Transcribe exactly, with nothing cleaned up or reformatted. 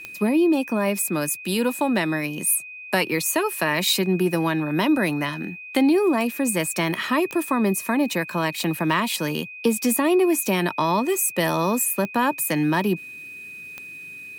where you make life's most beautiful memories. But your sofa shouldn't be the one remembering them. The new life-resistant, high-performance furniture collection from Ashley is designed to withstand all the spills, slip-ups, and muddy